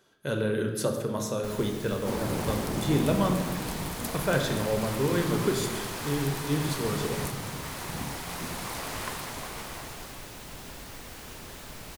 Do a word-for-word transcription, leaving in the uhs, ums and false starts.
eller utsatt för massa skit hela dagen. Utan gillar man affärsinnehavaren, då är man schysst. Det är, det är inte svårare så.